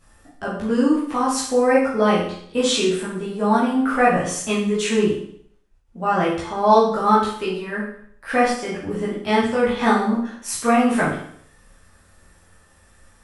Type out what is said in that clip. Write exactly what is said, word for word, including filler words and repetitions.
A blue phosphoric light issued from the yawning crevice in the tree, while a tall, gaunt figure, crested with an antlered helm, sprang from it.